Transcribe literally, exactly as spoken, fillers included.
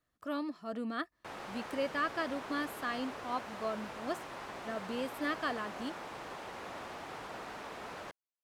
क्रमहरूमा, विक्रेताका रूपमा sign up गर्नुहोस् र बेच्नाका लागि